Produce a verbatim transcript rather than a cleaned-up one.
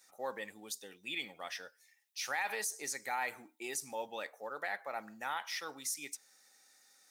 Corbin, who was their leading rusher. Travis is a guy who is mobile at quarterback, but I'm not sure we see it